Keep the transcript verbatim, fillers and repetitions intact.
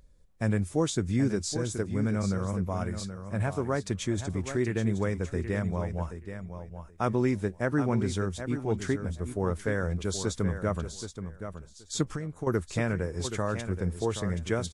and enforce a view that says that women own their own bodies, and have the right to choose to be treated any way that they damn well want. I believe that everyone deserves equal treatment before a fair and just system of governance. Supreme Court of Canada is charged with enforcing a just,